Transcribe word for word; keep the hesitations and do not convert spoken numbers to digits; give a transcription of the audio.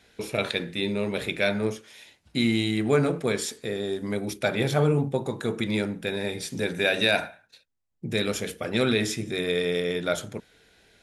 argentinos, mexicanos. Y bueno, pues eh, me gustaría saber un poco qué opinión tenéis desde allá de los españoles y de las oportunidades